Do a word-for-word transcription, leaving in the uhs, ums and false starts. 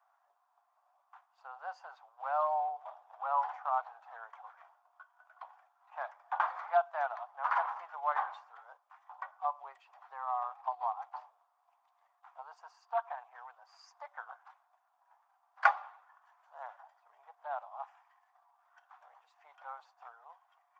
So this is well, well-trodden territory. Okay, we got that off. Now we're going to feed the wires through it, of which there are a lot. Now this is stuck on here with a sticker. There, so we can get that off. And we just feed those through.